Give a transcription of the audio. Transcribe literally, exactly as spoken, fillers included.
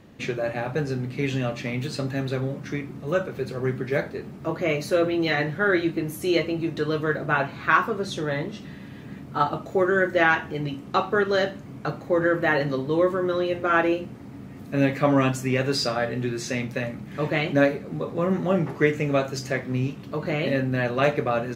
Make sure that happens, and occasionally I'll change it. Sometimes I won't treat a lip if it's already projected. Okay, so I mean, yeah, in her you can see, I think you've delivered about half of a syringe, uh, a quarter of that in the upper lip, a quarter of that in the lower vermilion body. And then come around to the other side and do the same thing. Okay. Now, one, one great thing about this technique, okay, and that I like about it is